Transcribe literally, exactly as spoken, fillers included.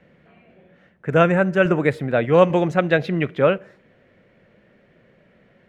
그 다음에 한 절 더 보겠습니다. 요한복음 삼 장 십육 절.